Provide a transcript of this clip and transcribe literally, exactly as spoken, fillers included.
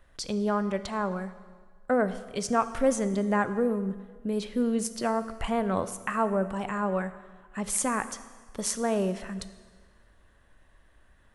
in yonder tower. Earth is not prisoned in that room, mid whose dark panels, hour by hour, I've sat, the slave, and